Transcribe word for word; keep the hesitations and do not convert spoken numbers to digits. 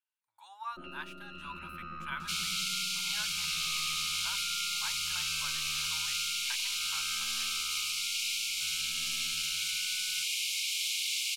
Goa national geographic travel में दुनिया के शीर्ष दस वाइल्ड लाइफ वाले शहरों में छठे स्थान पर है।